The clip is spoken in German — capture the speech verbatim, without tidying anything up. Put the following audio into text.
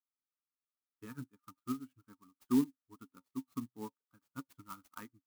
Während der Französischen Revolution wurde das Luxemburg als nationales Eigentum